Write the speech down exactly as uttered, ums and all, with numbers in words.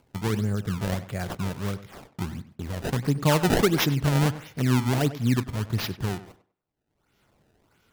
the Great American Broadcast Network. We, we have something called the Citizen Panel, and we'd like you to participate.